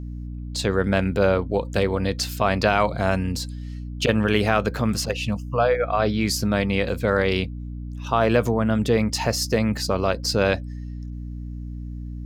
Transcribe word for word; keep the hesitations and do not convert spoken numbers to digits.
to remember what they wanted to find out and generally how the conversation will flow. I use them only at a very high level when I'm doing testing because I like to